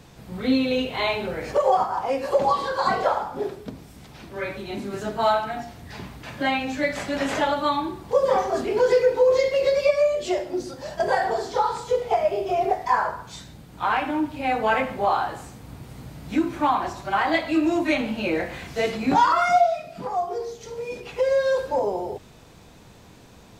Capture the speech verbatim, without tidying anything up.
Really angry. Why? What have I done? Breaking into his apartment? Playing tricks with his telephone? Well, that was because he reported me to the agents. And that was just to pay him out. I don't care what it was. You promised when I let you move in here that you... I promised to be careful.